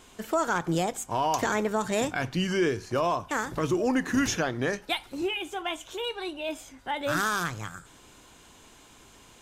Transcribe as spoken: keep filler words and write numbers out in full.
Vorraten jetzt? Ah, für eine Woche? Ach, dieses, ja. ja. Also ohne Kühlschrank, ne? Ja, hier ist so was Klebriges. Warte. Ah, ja.